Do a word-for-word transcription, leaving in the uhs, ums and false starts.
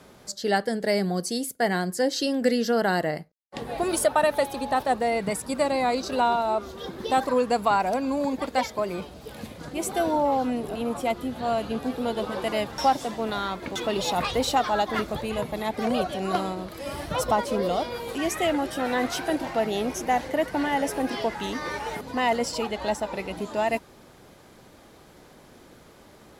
Oscilat între emoții, speranță și îngrijorare. Cum vi se pare festivitatea de deschidere aici la Teatrul de Vară, nu în curtea școlii? Este o inițiativă, din punctul meu de vedere, foarte bună a Școlii șapte și a Palatului Copiilor, că ne-a primit în spațiul lor. Este emoționant și pentru părinți, dar cred că mai ales pentru copii, mai ales cei de clasa pregătitoare.